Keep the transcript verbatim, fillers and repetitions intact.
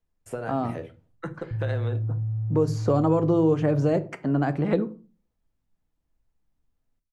بس انا اكل اه. حلو. فاهم انت؟ بص، هو انا برضو شايف زيك ان انا اكلي حلو.